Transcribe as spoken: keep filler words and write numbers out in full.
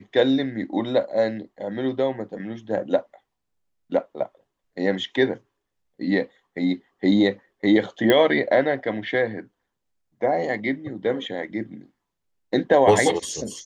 يتكلم يقول لا اعملوا ده وما تعملوش ده، لا لا لا، هي مش كده. هي هي هي هي اختياري انا كمشاهد، ده هيعجبني وده مش هيعجبني. انت بص وعيت بص